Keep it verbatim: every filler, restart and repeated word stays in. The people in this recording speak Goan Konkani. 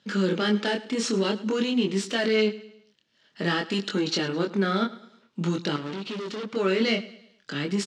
घर बांदतात ती सुवात बरी न्ही दिसता रे. रातीं थंयच्यान वतना भुतावळी कितें तरी पळयलें काय दिसता.